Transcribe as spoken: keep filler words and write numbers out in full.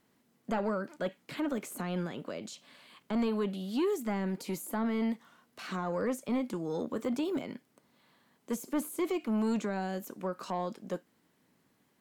that were like kind of like sign language, and they would use them to summon powers in a duel with a demon. The specific mudras were called the